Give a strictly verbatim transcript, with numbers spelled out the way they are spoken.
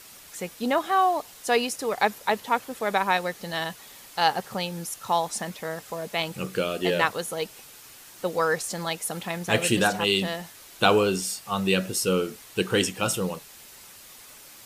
It's like, you know how, so I used to work, I've, I've talked before about how I worked in a, uh, a claims call center for a bank. Oh God, yeah. And that was like the worst. And like, sometimes I Actually, would just that have made, to... that was on the episode, the crazy customer one.